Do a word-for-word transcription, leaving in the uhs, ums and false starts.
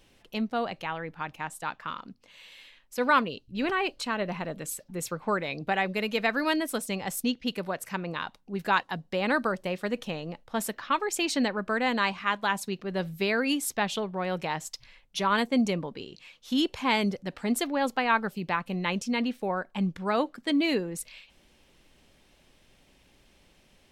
info at gallery podcast dot com. So Romney, you and I chatted ahead of this this recording, but I'm going to give everyone that's listening a sneak peek of what's coming up. We've got a banner birthday for the king, plus a conversation that Roberta and I had last week with a very special royal guest, Jonathan Dimbleby. He penned the Prince of Wales biography back in nineteen ninety-four and broke the news